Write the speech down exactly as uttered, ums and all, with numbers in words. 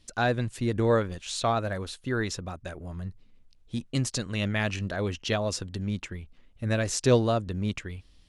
Ivan Fyodorovich saw that I was furious about that woman. He instantly imagined I was jealous of Dmitri, and that I still loved Dmitri.